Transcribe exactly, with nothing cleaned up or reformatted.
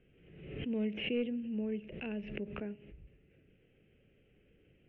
мультфильм мульт азбука